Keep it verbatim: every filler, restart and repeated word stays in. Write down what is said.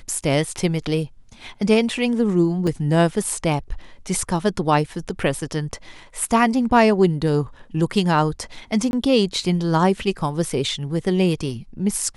upstairs timidly, and entering the room with nervous step, discovered the wife of the President, standing by a window, looking out, and engaged in lively conversation with a lady, Miss